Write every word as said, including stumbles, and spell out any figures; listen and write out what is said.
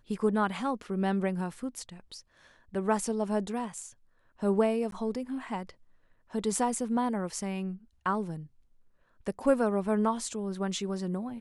He could not help remembering her footsteps, the rustle of her dress, her way of holding her head, her decisive manner of saying, "Alvin," the quiver of her nostrils when she was annoyed.